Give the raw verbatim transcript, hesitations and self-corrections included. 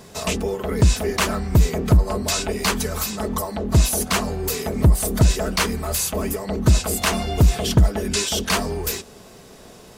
Опоры дверями доломали, техноком оскалы, но стояли на своем, как скалы, шкалили шкалы.